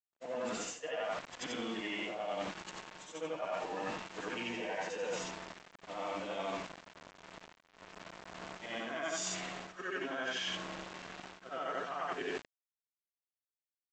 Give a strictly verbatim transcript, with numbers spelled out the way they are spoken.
one of the steps to the um, swim platform for easy access. Um, um, and that's pretty much uh, our topic.